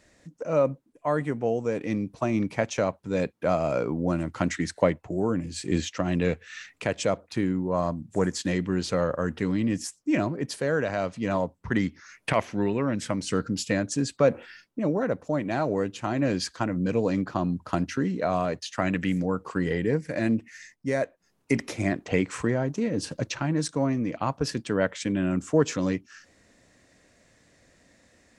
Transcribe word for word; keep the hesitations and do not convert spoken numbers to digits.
Uh, arguable that in playing catch up, that uh, when a country is quite poor and is is trying to catch up to um, what its neighbors are are doing, it's, you know, it's fair to have, you know, a pretty tough ruler in some circumstances. But, you know, we're at a point now where China is kind of middle income country. Uh, it's trying to be more creative, and yet it can't take free ideas. Uh, China's going the opposite direction, and unfortunately,